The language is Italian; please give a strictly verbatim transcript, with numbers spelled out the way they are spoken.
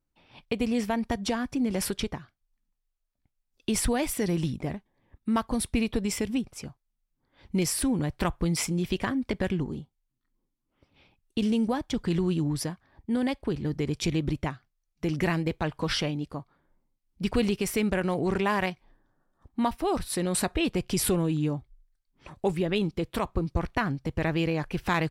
e degli svantaggiati nella società. Il suo essere leader, ma con spirito di servizio. Nessuno è troppo insignificante per lui. Il linguaggio che lui usa non è quello delle celebrità, del grande palcoscenico, di quelli che sembrano urlare «Ma forse non sapete chi sono io?» Ovviamente troppo importante per avere a che fare